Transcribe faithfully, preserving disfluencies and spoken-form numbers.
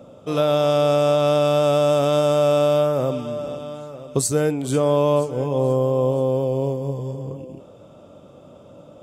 حسین جان